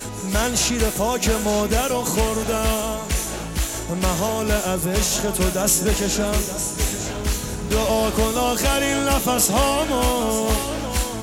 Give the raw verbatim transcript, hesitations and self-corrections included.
من شیر خاک مادر رو خوردم، محال از عشق تو دست بکشم. دعا کن آخرین نفس هامو